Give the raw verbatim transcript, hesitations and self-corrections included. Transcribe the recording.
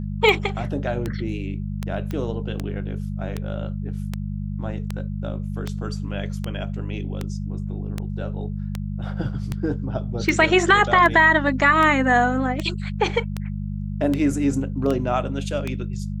I think I would be, yeah, I'd feel a little bit weird if I, uh, if my, the, the first person my ex went after me was, was the literal devil. She's like, he's not that me. bad of a guy though. Like, and he's, he's really not in the show. He, he's